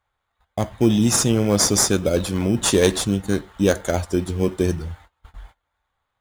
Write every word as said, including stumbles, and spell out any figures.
A polícia em uma sociedade multiétnica e a Carta de Roterdão